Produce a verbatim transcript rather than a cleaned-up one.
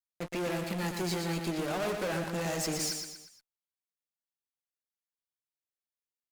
بیارم که نتیجه نگیری. آقای برانکوی عزیز،